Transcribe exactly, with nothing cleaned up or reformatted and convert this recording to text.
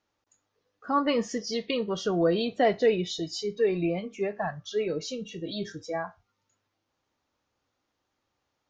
康定斯基并不是唯一在这一时期对联觉感知有兴趣的艺术家。